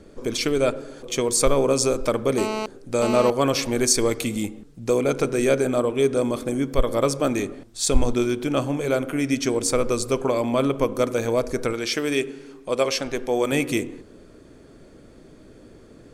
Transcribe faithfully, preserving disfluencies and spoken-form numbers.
پیل شوې ده چې ورسره ورځ تر بلې د ناروغانو شمیرې سیوا کیږي. دولت د یادې ناروغۍ د مخنیوي پر غرض باندې څه محدودیتونه هم اعلان کړي دي چې ورسره د زده کړو عمل په ګرد هیواد کې تړل شوی دی او دغه شانتې په ونې کې